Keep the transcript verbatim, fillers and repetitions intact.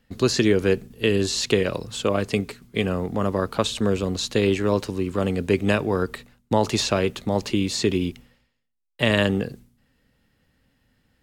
Simplicity of it is scale. So I think, you know, one of our customers on the stage, relatively running a big network, multi-site, multi-city, and